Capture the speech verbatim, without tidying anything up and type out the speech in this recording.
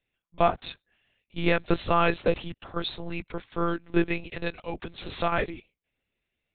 but he emphasized that he personally preferred living in an open society.